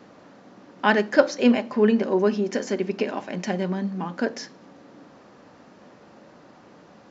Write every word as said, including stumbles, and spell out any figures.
Are the curbs aimed at cooling the overheated certificate of entitlement market?